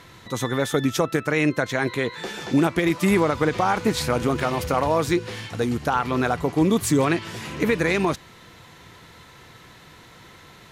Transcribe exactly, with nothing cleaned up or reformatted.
So che verso le diciotto e trenta c'è anche un aperitivo da quelle parti, ci sarà giù anche la nostra Rosy ad aiutarlo nella co-conduzione e vedremo